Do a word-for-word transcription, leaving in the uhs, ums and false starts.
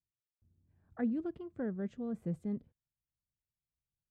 Are you looking for a virtual assistant?